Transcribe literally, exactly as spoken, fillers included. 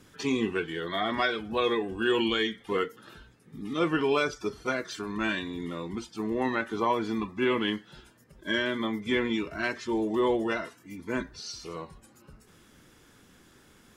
video. Now, I might have loaded it real late, but nevertheless, the facts remain. You know, Mister Warmack is always in the building, and I'm giving you actual real rap events. So.